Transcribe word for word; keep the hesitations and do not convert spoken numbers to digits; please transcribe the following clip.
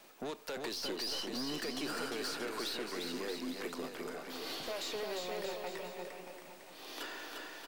Вот так и здесь. Никаких сверхусилий я не прикладываю.